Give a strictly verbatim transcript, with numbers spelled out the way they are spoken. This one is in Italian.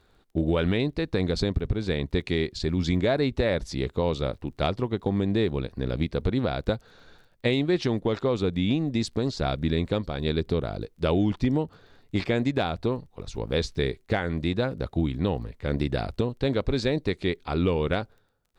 Ugualmente tenga sempre presente che se lusingare i terzi è cosa tutt'altro che commendevole nella vita privata, è invece un qualcosa di indispensabile in campagna elettorale. Da ultimo, il candidato, con la sua veste candida, da cui il nome candidato, tenga presente che allora